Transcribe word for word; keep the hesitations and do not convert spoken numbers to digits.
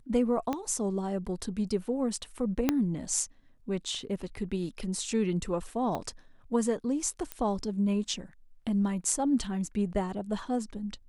They were also liable to be divorced for barrenness, which, if it could be construed into a fault, was at least the fault of nature, and might sometimes be that of the husband.